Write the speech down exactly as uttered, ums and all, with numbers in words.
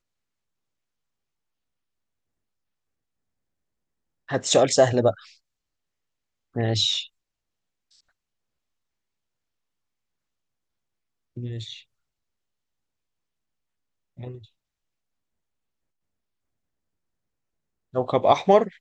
هات سؤال سهل بقى. ماشي. ماشي. ماشي. كوكب أحمر.